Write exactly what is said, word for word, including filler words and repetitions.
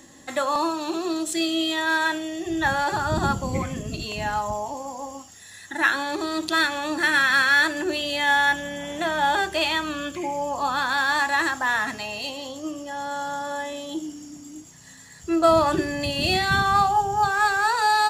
ดงเสียนเนอบุญเหี่ยวรังกลังหานเวียนเนอแก้มทั่วระบาเนงเอ้ยบนเหนียว